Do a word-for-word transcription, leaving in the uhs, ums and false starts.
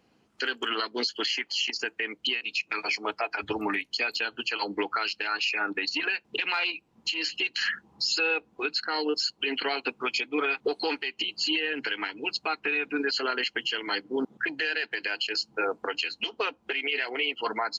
treburi la bun sfârșit și să te împiedici pe la jumătatea drumului, ceea ce aduce la un blocaj de ani și ani de zile, e mai cinstit să îți cauți printr-o altă procedură o competiție între mai mulți parteneri unde să-l alegi pe cel mai bun cât de repede acest proces. După primirea unei informații